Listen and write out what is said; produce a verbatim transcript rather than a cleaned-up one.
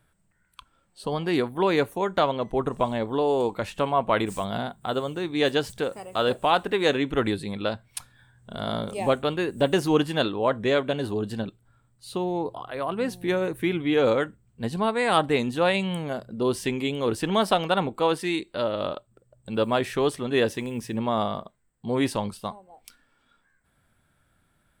So வந்து எவ்வளோ effort அவங்க போட்டிருப்பாங்க, எவ்வளோ கஷ்டமாக பாடியிருப்பாங்க. அது வந்து வி ஆர் ஜஸ்ட் அதை பார்த்துட்டு வி ஆர் ரீப்ரொடியூசிங் இல்லை. பட் வந்து that is original, what they have done is original. So I always fear feel weird, நிஜமாவே R they enjoying those singing? ஒரு சினிமா சாங் தானே முக்கால்வாசி இந்த மாதிரி ஷோஸில் வந்து சிங்கிங் சினிமா மூவி சாங்ஸ் தான்.